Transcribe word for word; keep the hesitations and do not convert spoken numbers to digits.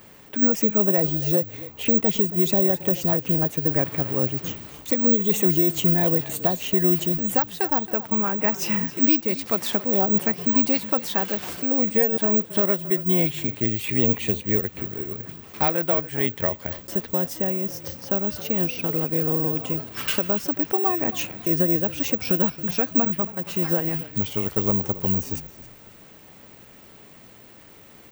Trudno sobie wyobrazić, że święta się zbliżają, a ktoś nawet nie ma co do garka włożyć. Szczególnie gdzie są dzieci małe, starsi ludzie. Zawsze warto pomagać, widzieć potrzebujących i widzieć potrzeby. Ludzie są coraz biedniejsi, kiedyś większe zbiórki były, ale dobrze i trochę. Sytuacja jest coraz cięższa dla wielu ludzi. Trzeba sobie pomagać. Jedzenie zawsze się przyda. Grzech marnować jedzenie. Myślę, że każdemu ten pomysł jest